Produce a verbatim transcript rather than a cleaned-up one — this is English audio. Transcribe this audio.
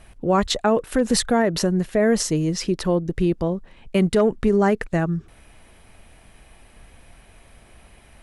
"Watch out for the scribes and the Pharisees," he told the people, "and don't be like them."